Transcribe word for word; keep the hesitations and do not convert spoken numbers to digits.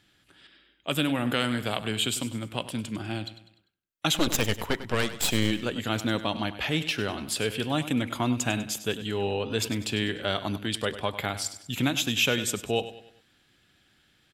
I don't know where I'm going with that, but it was just something that popped into my head. I just want to take a quick break to let you guys know about my Patreon. So if you're liking the content that you're listening to uh, on the Booze Break podcast, you can actually show your support